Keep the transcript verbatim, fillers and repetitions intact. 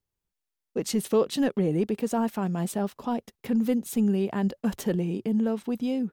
Which is fortunate, really, because I find myself quite convincingly and utterly in love with you.